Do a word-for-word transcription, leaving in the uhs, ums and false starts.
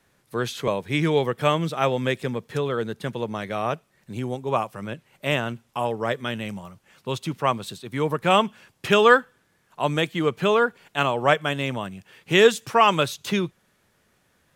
Verse twelve, he who overcomes, I will make him a pillar in the temple of my God, and he won't go out from it, and I'll write my name on him. Those two promises. If you overcome, pillar, I'll make you a pillar, and I'll write my name on you. His promise to